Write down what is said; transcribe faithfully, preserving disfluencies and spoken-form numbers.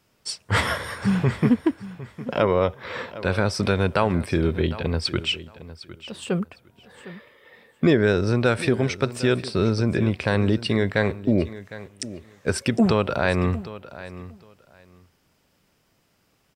Aber dafür hast du deine Daumen viel bewegt an der Switch. Das stimmt. Nee, wir sind da viel rumspaziert, sind in die kleinen Lädchen gegangen. Uh, es gibt uh, dort einen...